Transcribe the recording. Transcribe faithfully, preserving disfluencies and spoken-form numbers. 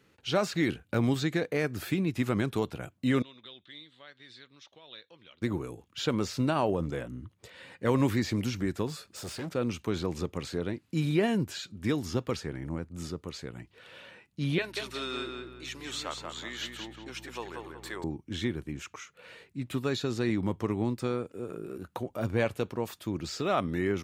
Já a seguir, a música é definitivamente outra. E o Nuno Galopim vai dizer-nos qual é, ou melhor, digo eu, chama-se Now and Then. É o novíssimo dos Beatles, sessenta anos depois deles aparecerem, e antes deles aparecerem, não é de desaparecerem. E antes de esmiuçarmos isto, eu estive a ler o teu giradiscos e tu deixas aí uma pergunta uh, aberta para o futuro. Será mesmo